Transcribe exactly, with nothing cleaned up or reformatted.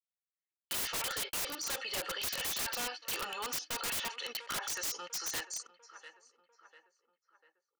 Ich fordere ebenso wie der Berichterstatter, die Unionsbürgerschaft in die Praxis umzusetzen.